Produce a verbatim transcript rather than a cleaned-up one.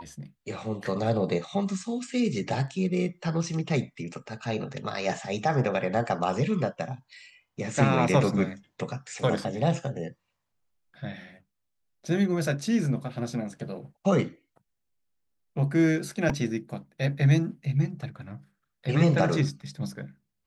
ですね。いや、本当なので、本当ソーセージだけで楽しみたいっていうと高いので、まあ野菜炒めとかでなんか混ぜるんだったら、安いのああ、入れとくそうですね。とかってそんな感じなんそうですね。ですかね。はい。ちなみにごめんなさい、チーズの話なんですけど、はい。僕好きなチーズいっこあって、え、エメン、エメンタルかなエエメンタルチーズっメンタル。て知ってますか？